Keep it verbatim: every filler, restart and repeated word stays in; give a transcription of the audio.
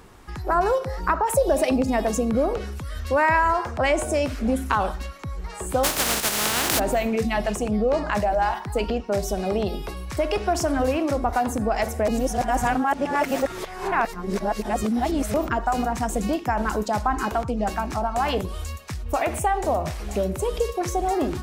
Lalu, apa sih bahasa Inggrisnya tersinggung? Well, let's check this out. So, teman-teman, bahasa Inggrisnya tersinggung adalah take it personally. Take it personally merupakan sebuah ekspresi atau merasa sedih karena ucapan atau tindakan orang lain. For example, don't take it personally.